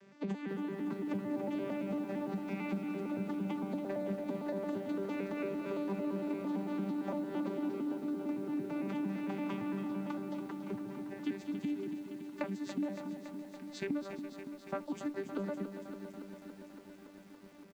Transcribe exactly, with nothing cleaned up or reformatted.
Θα ακούσετε ιστορίες.